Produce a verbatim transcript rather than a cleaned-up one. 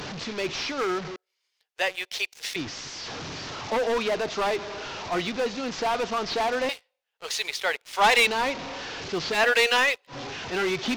to make sure that you keep the feasts. Oh, oh yeah, that's right. Are you guys doing Sabbath on Saturday? Oh, excuse me, starting Friday night till Saturday night? And are you keeping